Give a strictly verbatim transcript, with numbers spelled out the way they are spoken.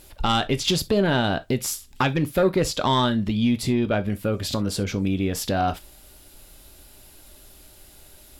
Uh, it's just been a, it's, I've been focused on the YouTube. I've been focused on the social media stuff.